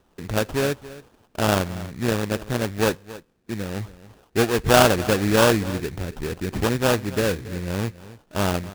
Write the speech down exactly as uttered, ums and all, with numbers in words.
in touch with. Um, you know, and that's kind of what, you know, what we're proud of, is that we are easy to get in touch with. You know, twenty dollars a day, you know. Um,